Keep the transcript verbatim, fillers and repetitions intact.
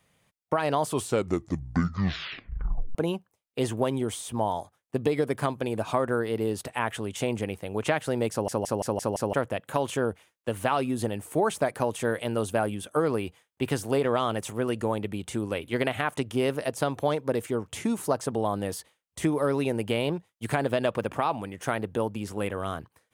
Brian also said that the biggest company is when you're small. The bigger the company, the harder it is to actually change anything, which actually makes a lot of start that culture, the values, and enforce that culture and those values early, because later on, it's really going to be too late. You're going to have to give at some point, but if you're too flexible on this too early in the game, you kind of end up with a problem when you're trying to build these later on.